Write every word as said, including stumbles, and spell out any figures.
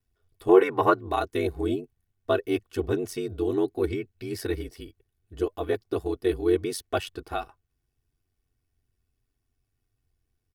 थोड़ी बहुत बातें हुईं, पर एक चुभन सी दोनों को ही टीस रही थी, जो अव्यक्त होते हुए भी स्पष्ट था।